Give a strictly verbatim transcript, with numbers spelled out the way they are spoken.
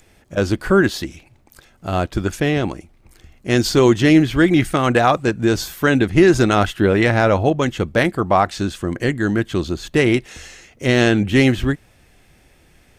as a courtesy uh, to the family. And so James Rigney found out that this friend of his in Australia had a whole bunch of banker boxes from Edgar Mitchell's estate, and James Rigney